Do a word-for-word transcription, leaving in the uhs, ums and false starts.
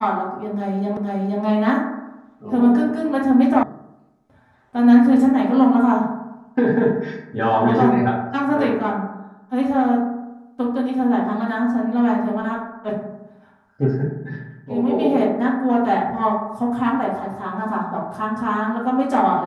ตอบยังไงยังไงยังไงนะเธอมันกึ้งกึ้งแล้วเธอไม่ตอบตอนนั้นคือชั้นไหนก็ลงแล้วค่ะยอมไม่ใช่ไหมครับตั้งสติก่อนเฮ้ยเธอตุ๊กตัวนี้เธอหลายครั้งแล้วนะฉันระแวงเธอมากยังไม่มีเหตุน่ากลัวแต่พอเขาค้างหลายครั้งอะค่ะแบบค้างค้างแล้วก็ไม่จอด